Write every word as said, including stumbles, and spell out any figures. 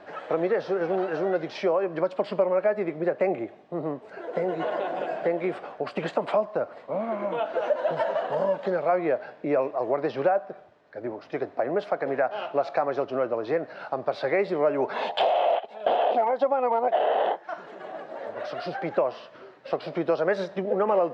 Però mira, és, és, un, és una addicció. Jo vaig pel supermercat i dic, mira, tengui. Tengui, tengui. Hosti, que està en falta. Oh, oh, quina ràbia. I el, el guàrdia jurat, que diu, hosti, aquest paio només fa que mirar les cames i els genolls de la gent, em persegueix i rotllo... Soc sospitós. Soc sospitós. A més, és un home